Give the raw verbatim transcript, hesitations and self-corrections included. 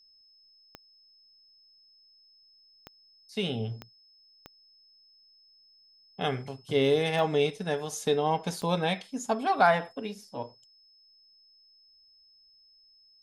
Sim. É, porque realmente, né, você não é uma pessoa, né, que sabe jogar, é por isso só.